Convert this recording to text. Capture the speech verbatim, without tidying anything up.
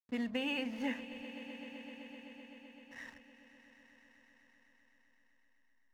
بالبيج.